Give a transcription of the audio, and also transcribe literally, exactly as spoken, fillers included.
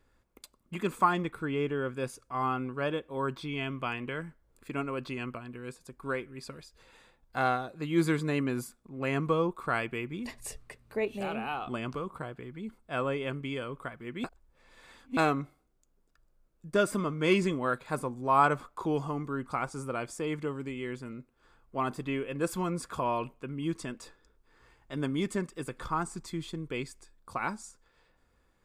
You can find the creator of this on Reddit or G M Binder. If you don't know what G M Binder is, it's a great resource. Uh, the user's name is Lambo Crybaby. That's a great name. Shout out. Lambo Crybaby. L A M B O Crybaby. Um, does some amazing work. Has a lot of cool homebrewed classes that I've saved over the years and wanted to do. And this one's called The Mutant. And The Mutant is a Constitution-based class.